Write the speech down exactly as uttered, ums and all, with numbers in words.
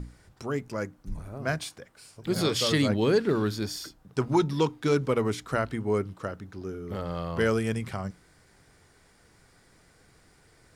break like wow. matchsticks. Was this a shitty like, wood or was this? The wood looked good, but it was crappy wood and crappy glue. Oh. Barely any con.